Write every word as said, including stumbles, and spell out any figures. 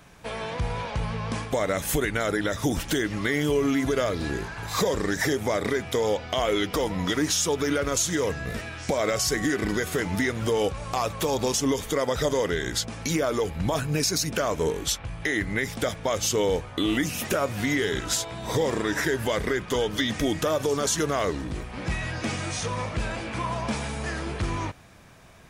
Para frenar el ajuste neoliberal, Jorge Barreto al Congreso de la Nación. Para seguir defendiendo a todos los trabajadores y a los más necesitados. En estas PASO, lista diez, Jorge Barreto, diputado nacional.